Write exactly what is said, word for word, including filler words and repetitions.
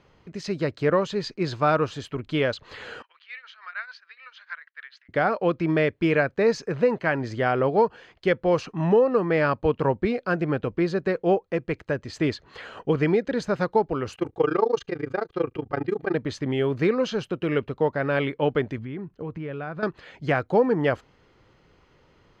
για κυρώσεις εις βάρος της Τουρκίας. Ο κύριος Σαμαράς δήλωσε χαρακτηριστικά ότι με πειρατές δεν κάνεις διάλογο και πως μόνο με αποτροπή αντιμετωπίζεται ο επεκτατιστής. Ο Δημήτρης Σταθακόπουλος, τουρκολόγος και διδάκτορ του Παντίου Πανεπιστημίου, δήλωσε στο τηλεοπτικό κανάλι Open τι βι ότι η Ελλάδα για ακόμη μια